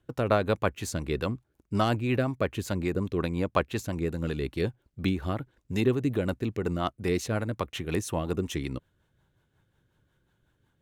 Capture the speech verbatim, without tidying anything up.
തടാക പക്ഷിസങ്കേതം, Nagi dam പക്ഷിസങ്കേതം തുടങ്ങിയ പക്ഷിസങ്കേതങ്ങളിലേക്ക് ബീഹാർ നിരവധി ഗണത്തിൽപ്പെടുന്ന ദേശാടന പക്ഷികളെ സ്വാഗതം ചെയ്യുന്നു.